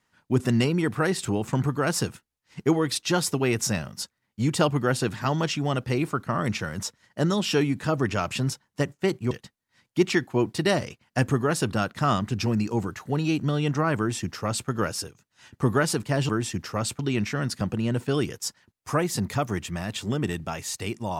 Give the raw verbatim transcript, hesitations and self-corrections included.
with the Name Your Price tool from Progressive. It works just the way it sounds. You tell Progressive how much you want to pay for car insurance, and they'll show you coverage options that fit your budget. Get your quote today at Progressive dot com to join the over twenty-eight million drivers who trust Progressive. Progressive Casualties who trust the insurance company and affiliates. Price and coverage match limited by state law.